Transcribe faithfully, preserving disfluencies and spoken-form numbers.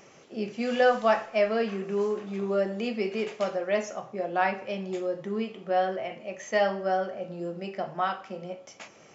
if you love whatever you do you will live with it for the rest of your life and you will do it well and excel well and you will make a mark in it